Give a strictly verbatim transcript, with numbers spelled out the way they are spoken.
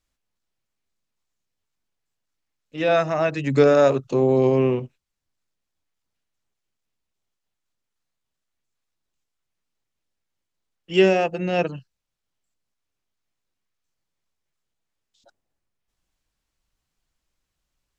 Iya, ha, itu juga betul. Iya, bener.